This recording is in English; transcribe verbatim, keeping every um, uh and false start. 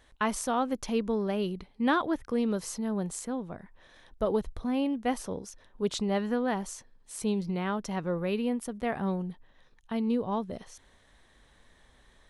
I saw the table laid, not with gleam of snow and silver, but with plain vessels, which nevertheless seemed now to have a radiance of their own. I knew all this.